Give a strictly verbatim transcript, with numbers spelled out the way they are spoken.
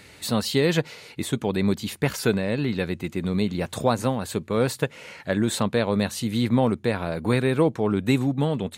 Un siège, et ce pour des motifs personnels. Il avait été nommé il y a trois ans à ce poste. Le Saint-Père remercie vivement le père Guerrero pour le dévouement dont